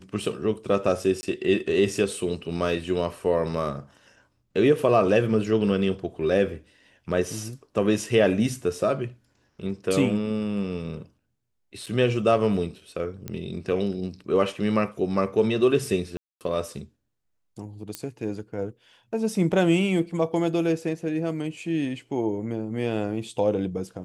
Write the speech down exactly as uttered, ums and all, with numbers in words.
por ser um jogo que tratasse esse, e- esse assunto, mas de uma forma. Eu ia falar leve, mas o jogo não é nem um pouco leve, mas Uhum. talvez realista, sabe? Sim. Então, isso me ajudava muito, sabe? Me- Então, eu acho que me marcou, marcou a minha adolescência, vou falar assim. Com toda certeza, cara. Mas assim, pra mim, o que marcou minha adolescência ali realmente, tipo, minha, minha história ali, basicamente.